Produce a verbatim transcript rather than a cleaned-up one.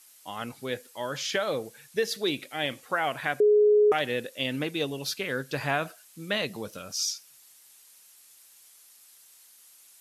on with our show. This week, I am proud, happy, excited, and maybe a little scared to have Meg with us.